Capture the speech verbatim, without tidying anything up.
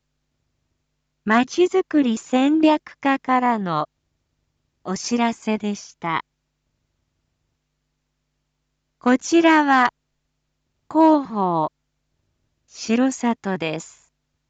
まちづくり戦略課からのお知らせでした。こちらは広報、城里です。